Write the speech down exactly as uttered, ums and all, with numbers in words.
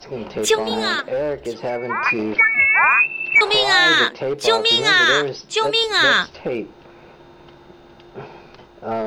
救命啊！救命啊！救命啊！救命啊！